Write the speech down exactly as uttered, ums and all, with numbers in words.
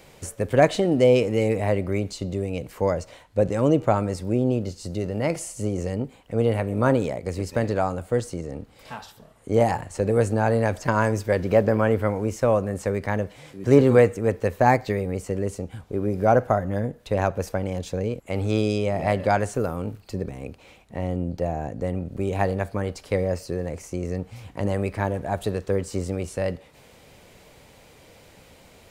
The production, they, they had agreed to doing it for us, but the only problem is we needed to do the next season, and we didn't have any money yet because we spent it all in the first season. Cash flow. Yeah, so there was not enough time spread to get the money from what we sold, and so we kind of pleaded with, with the factory, and we said, listen, we, we got a partner to help us financially, and he uh, had got us a loan to the bank, and uh, then we had enough money to carry us through the next season, and then we kind of, after the third season, we said,